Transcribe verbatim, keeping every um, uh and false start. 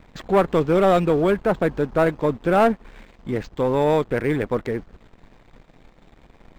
cuartos de hora dando vueltas para intentar encontrar, y es todo terrible porque